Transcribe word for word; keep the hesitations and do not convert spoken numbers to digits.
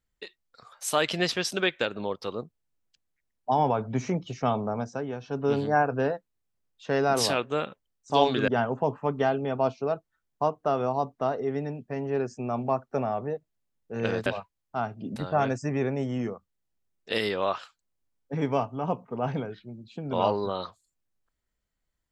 Sakinleşmesini beklerdim ortalığın. Ama bak düşün ki şu anda mesela Hı yaşadığın hı. yerde şeyler var. Dışarıda Saldır zombiler. yani ufak ufak gelmeye başlıyorlar. Hatta ve hatta evinin penceresinden baktın abi. e, Evet. var. Ha, bir Abi. tanesi birini yiyor. Eyvah. Eyvah, ne yaptın aynen, şimdi şimdi ne yaptın? Vallahi.